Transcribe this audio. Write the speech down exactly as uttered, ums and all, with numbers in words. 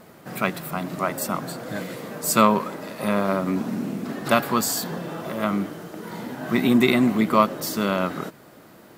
try to find the right sounds. Yeah. So um, that was, um, in the end we got uh,